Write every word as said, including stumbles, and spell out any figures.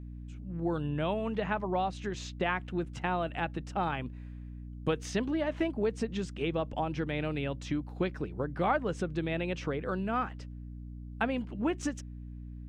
were known to have a roster stacked with talent at the time. But simply, I think Whitsitt just gave up on Jermaine O'Neal too quickly, regardless of demanding a trade or not. I mean, Whitsitt's